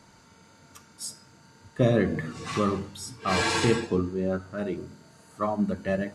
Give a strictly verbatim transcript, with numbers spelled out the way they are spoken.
Scared groups of people were hurrying from the direction